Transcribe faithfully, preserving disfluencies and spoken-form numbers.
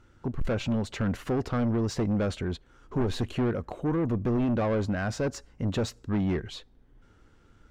professionals turned full-time real estate investors who have secured a quarter of a billion dollars in assets in just three years.